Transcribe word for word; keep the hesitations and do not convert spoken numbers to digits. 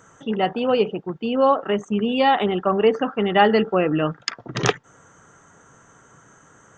Legislativo y Ejecutivo residía en el Congreso General del Pueblo.